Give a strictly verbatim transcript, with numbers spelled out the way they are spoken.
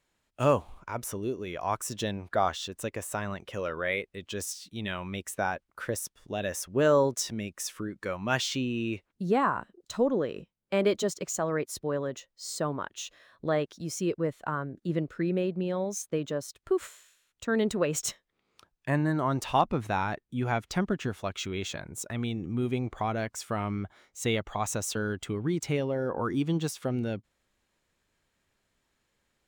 Oh, absolutely. Oxygen, gosh, it's like a silent killer, right? It just, you know, makes that crisp lettuce wilt, makes fruit go mushy. Yeah, totally. And it just accelerates spoilage so much. Like you see it with um, even pre-made meals, they just poof, turn into waste. And then on top of that, you have temperature fluctuations. I mean, moving products from, say, a processor to a retailer, or even just from the